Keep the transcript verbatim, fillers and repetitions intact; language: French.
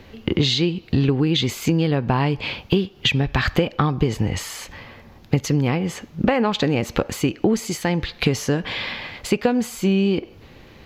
j'ai loué, j'ai signé le bail et je me partais en business. Mais tu me niaises? Ben non, je te niaise pas. C'est aussi simple que ça. C'est comme si